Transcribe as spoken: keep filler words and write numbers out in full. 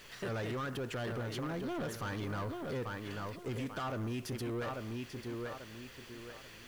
They're like, you want to do a dry brunch? I'm like, no, that's fine, you know. It, if you thought of me to do it,